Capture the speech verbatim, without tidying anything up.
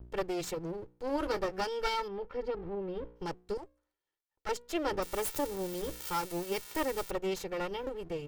ಪ್ರದೇಶವು ಪೂರ್ವದ ಗಂಗಾ ಮುಖಜ ಭೂಮಿ ಮತ್ತು ಪಶ್ಚಿಮದ ಪ್ರಸ್ಥಭೂಮಿ ಹಾಗೂ ಎತ್ತರದ ಪ್ರದೇಶಗಳ ನಡುವಿದೆ.